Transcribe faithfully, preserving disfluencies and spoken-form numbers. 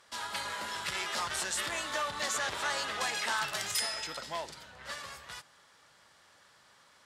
А чего так мало?